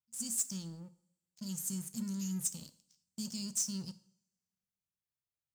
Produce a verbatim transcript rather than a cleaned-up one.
existing places in the landscape. They go to